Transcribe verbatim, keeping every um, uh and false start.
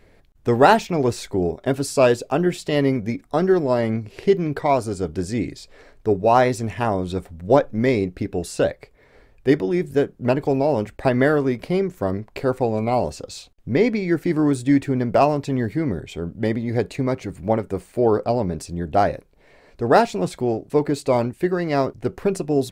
The rationalist school emphasized understanding the underlying hidden causes of disease, the whys and hows of what made people sick. They believed that medical knowledge primarily came from careful analysis. Maybe your fever was due to an imbalance in your humors, or maybe you had too much of one of the four elements in your diet. The rationalist school focused on figuring out the principles